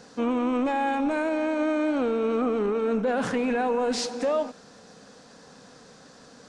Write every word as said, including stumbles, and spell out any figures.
أما من بخل واستغنى